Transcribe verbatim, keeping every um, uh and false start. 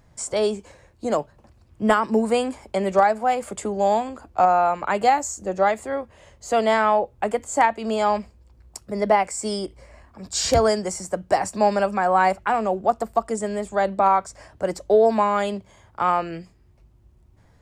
stay, you know, not moving in the driveway for too long, um, I guess, the drive-through. So now I get this Happy Meal. I'm in the back seat. I'm chilling. This is the best moment of my life. I don't know what the fuck is in this red box, but it's all mine. Um,